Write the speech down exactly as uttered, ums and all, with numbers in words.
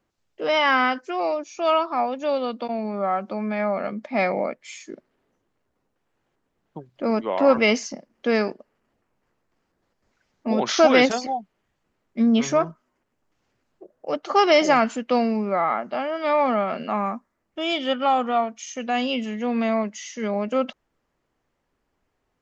对啊，就说了好久的动物园儿都没有人陪我去，动对我物园儿特别喜，对我跟我说一特别喜，下吗？嗯你说。嗯哼，我特别哦，想去动物园儿，但是没有人呢，就一直闹着要去，但一直就没有去。我就